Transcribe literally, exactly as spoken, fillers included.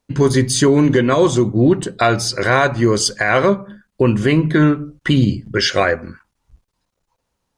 Die Position genauso gut als Radius "r" und Winkel "π" beschreiben.